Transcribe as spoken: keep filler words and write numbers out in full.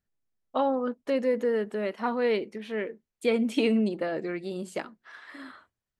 哦，对对对对对，它会就是监听你的就是音响。